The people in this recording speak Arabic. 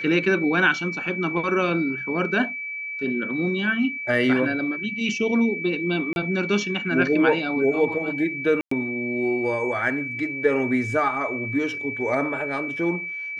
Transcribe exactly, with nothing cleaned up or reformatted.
داخليه كده جوانا عشان صاحبنا بره الحوار ده في العموم يعني. فاحنا ايوه. لما بيجي شغله ب... ما... ما بنرضاش ان احنا نرخم عليه، وهو او اللي وهو هو قوي ما... جدا و- وعنيف جدا وبيزعق وبيشخط، واهم حاجه عنده شغل.